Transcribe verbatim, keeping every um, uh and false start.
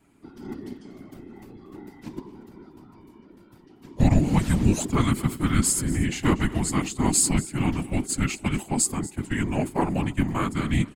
گروه‌های مختلف فلسطینی شب گذشته از ساکنان قدس اشغالی خواستند که توی نافرمانی مدنی